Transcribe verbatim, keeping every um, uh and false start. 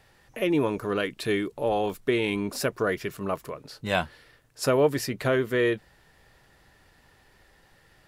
anyone can relate to of being separated from loved ones. Yeah. So obviously COVID